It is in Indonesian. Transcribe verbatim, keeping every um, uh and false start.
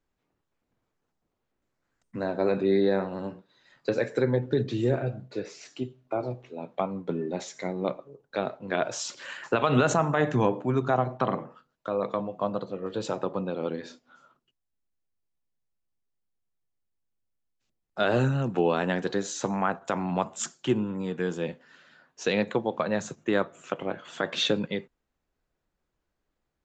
Nah, kalau di yang Just Extreme itu dia ada sekitar delapan belas kalau enggak delapan belas sampai dua puluh karakter kalau kamu counter teroris ataupun teroris. Eh, banyak jadi semacam mod skin gitu sih. Seingatku pokoknya setiap faction itu